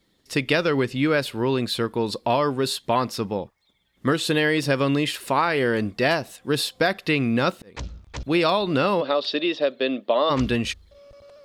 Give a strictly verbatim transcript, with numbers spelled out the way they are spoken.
together with U S ruling circles, are responsible. Mercenaries have unleashed fire and death, respecting nothing. We all know how cities have been bombed and sh-